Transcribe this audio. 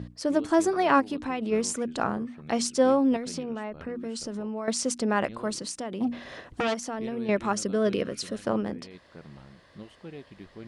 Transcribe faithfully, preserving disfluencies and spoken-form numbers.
So the pleasantly occupied years slipped on, I still nursing my purpose of a more systematic course of study, though I saw no near possibility of its fulfillment.